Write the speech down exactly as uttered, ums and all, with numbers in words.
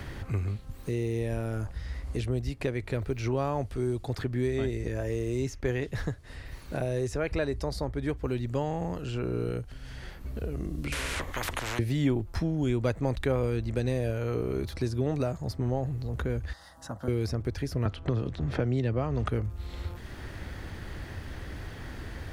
Mmh. Et, euh, et je me dis qu'avec un peu de joie, on peut contribuer ouais. et, et espérer. euh, et c'est vrai que là, les temps sont un peu durs pour le Liban. Je, euh, je vis au pouls et au battement de cœur libanais euh, toutes les secondes là, en ce moment. Donc euh, c'est un peu, c'est un peu triste. On a toute notre, toute notre famille là-bas. Donc euh,